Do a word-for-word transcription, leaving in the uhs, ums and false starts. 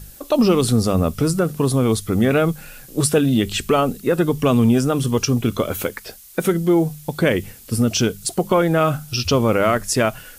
Dobrze rozwiązana. Prezydent porozmawiał z premierem, ustalili jakiś plan. Ja tego planu nie znam, zobaczyłem tylko efekt. Efekt był ok, to znaczy spokojna, rzeczowa reakcja.